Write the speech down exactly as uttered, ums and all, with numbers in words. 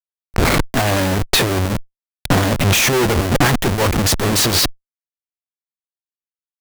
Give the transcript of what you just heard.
uh, to uh, ensure that we've active working spaces